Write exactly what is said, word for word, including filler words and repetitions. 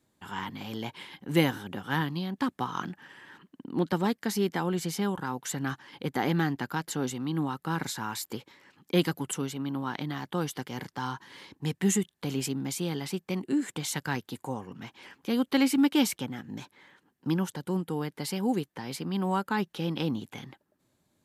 ääneille Verder-äänien tapaan, mutta vaikka siitä olisi seurauksena, että emäntä katsoisi minua karsaasti, eikä kutsuisi minua enää toista kertaa, me pysyttelisimme siellä sitten yhdessä kaikki kolme ja juttelisimme keskenämme. Minusta tuntuu, että se huvittaisi minua kaikkein eniten.